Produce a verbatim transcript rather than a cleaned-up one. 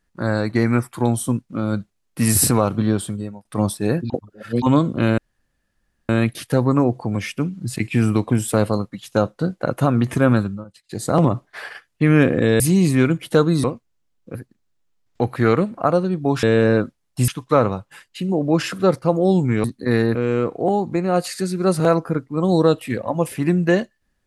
E, Game of Thrones'un e, dizisi var, biliyorsun, Game of Thrones diye. Evet. Onun e, e, kitabını okumuştum. sekiz yüz dokuz yüz sayfalık bir kitaptı. Ta- Tam bitiremedim de açıkçası ama şimdi e, diziyi izliyorum, kitabı izliyorum, okuyorum. Arada bir boş e, boşluklar var. Şimdi o boşluklar tam olmuyor. E, e, o beni açıkçası biraz hayal kırıklığına uğratıyor. Ama filmde